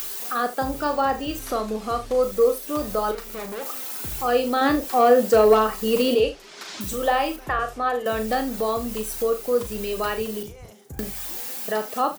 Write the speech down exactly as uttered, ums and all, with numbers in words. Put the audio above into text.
आतंकवादी समूहको दोस्रो दल प्रमुख अयमान अल जवाहिरीले जुलाई सातमा लन्डन बम विस्फोटको जिम्मेवारी लिए र थप